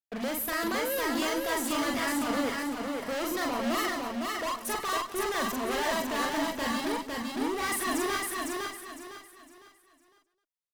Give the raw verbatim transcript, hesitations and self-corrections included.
सामान्य ज्ञानका समाधानहरू खोज्न भन्दा पक्षपातपूर्ण झगडा प्राथमिकता दिनु निराशाजनक